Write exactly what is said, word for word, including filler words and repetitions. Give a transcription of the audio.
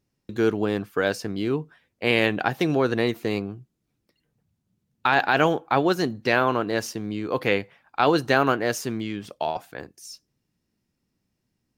good win for S M U. And I think more than anything, I, I don't I wasn't down on S M U. Okay, I was down on S M U's offense.